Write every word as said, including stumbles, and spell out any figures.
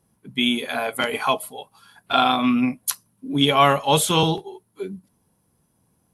be uh, very helpful. Um, we are also